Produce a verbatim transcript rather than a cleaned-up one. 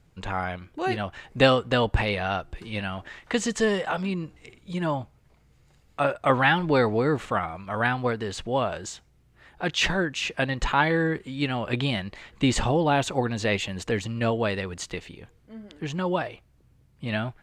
time. What? You know, they'll they'll pay up. You know, because it's a. I mean, you know, uh, around where we're from, around where this was. A church, an entire, you know, again, these whole ass organizations, there's no way they would stiff you. Mm-hmm. There's no way, you know?